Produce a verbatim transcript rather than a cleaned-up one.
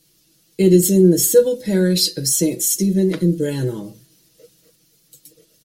It is in the civil parish of Saint Stephen-in-Brannel.